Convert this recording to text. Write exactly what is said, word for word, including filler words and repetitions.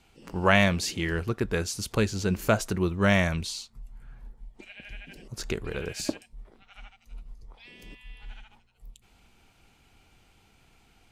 rams here. Look at this. This place is infested with rams. Let's get rid of this.